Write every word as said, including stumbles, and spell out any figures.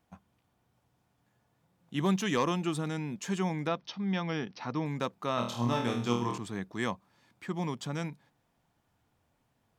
이번 주 여론조사는 최종응답 천 명을 자동응답과 전화 면접으로 조사했고요. 표본 오차는